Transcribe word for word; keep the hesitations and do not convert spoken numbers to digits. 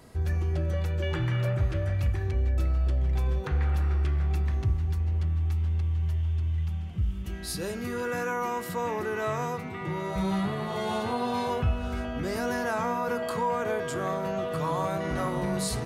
Send you a letter all folded up, oh, mail it out a quarter drunk on no sleep.